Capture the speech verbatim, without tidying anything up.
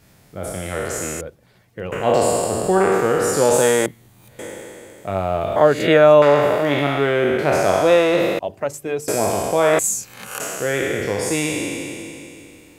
That's going to be hard to see, but here, I'll just report it first. So I'll say uh, R T L three hundred test.wave. I'll press this once or twice. Great, Control C.